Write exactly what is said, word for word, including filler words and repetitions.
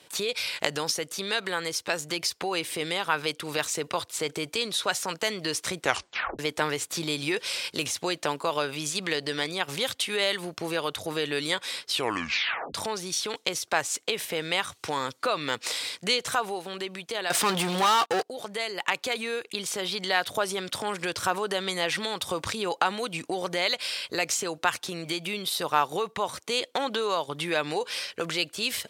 Dans cet immeuble, un espace d'expo éphémère avait ouvert ses portes cet été. Une soixantaine de street art avaient investi les lieux. L'expo est encore visible de manière virtuelle. Vous pouvez retrouver le lien sur le transition espace éphémère point com. Des travaux vont débuter à la fin du mois au Hourdel à Cailleux. Il s'agit de la troisième tranche de travaux d'aménagement entrepris au hameau du Hourdel. L'accès au parking des Dunes sera reporté en dehors du hameau. L'objectif,